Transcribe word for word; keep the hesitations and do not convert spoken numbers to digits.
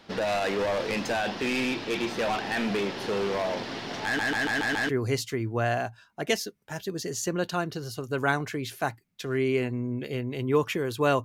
the your entire three eighty-seven M B, so your through history, where I guess perhaps it was a similar time to the sort of the Rowntree's factory in, in, in Yorkshire as well,